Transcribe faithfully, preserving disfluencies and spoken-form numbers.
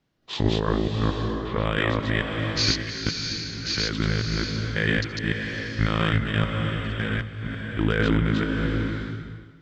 Four, five, six, seven, eight, nine, eleven.